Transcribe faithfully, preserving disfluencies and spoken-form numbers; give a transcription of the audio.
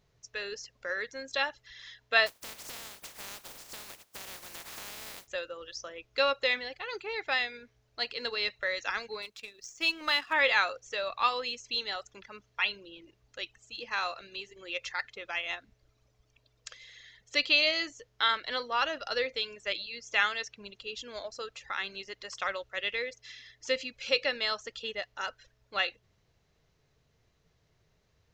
exposed to birds and stuff, but so they'll just like go up there and be like, I don't care if I'm like in the way of birds, I'm going to sing my heart out so all these females can come find me and like see how amazingly attractive I am. Cicadas um, and a lot of other things that use sound as communication will also try and use it to startle predators. So if you pick a male cicada up, like